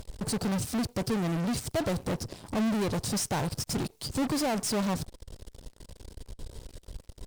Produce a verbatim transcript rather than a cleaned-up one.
också kunna flytta tungan och lyfta bettet om det är ett för starkt tryck. Fokus har alltså haft